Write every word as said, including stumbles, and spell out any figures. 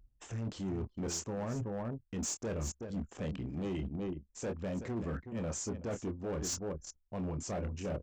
Thank you, Miss Thorne. Thorne. Instead of you thanking me, me, said Vancouver in a seductive voice on one side of Jeff.